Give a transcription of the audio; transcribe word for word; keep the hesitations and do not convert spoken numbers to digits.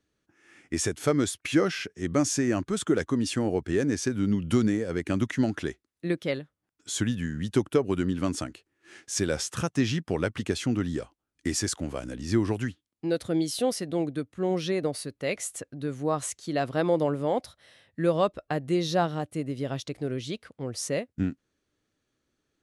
Et cette fameuse pioche, eh ben, c'est un peu ce que la Commission européenne essaie de nous donner avec un document clé. Lequel? Celui du huit octobre deux mille vingt-cinq. C'est la stratégie pour l'application de l'I A. Et c'est ce qu'on va analyser aujourd'hui. Notre mission, c'est donc de plonger dans ce texte, de voir ce qu'il a vraiment dans le ventre. L'Europe a déjà raté des virages technologiques, on le sait. Mm.